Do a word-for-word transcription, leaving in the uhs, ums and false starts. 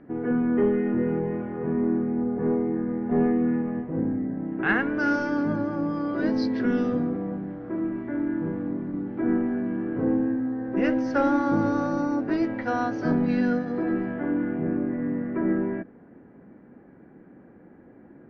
I know it's true. It's all because of you.